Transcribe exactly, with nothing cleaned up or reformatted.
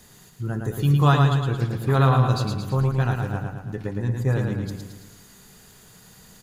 Durante cinco años perteneció a la Banda Sinfónica Nacional, dependencia del Ministro.